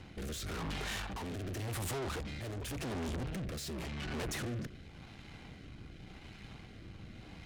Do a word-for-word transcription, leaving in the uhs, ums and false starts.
Andere bedrijven volgen en ontwikkelen nieuwe toepassingen met groei.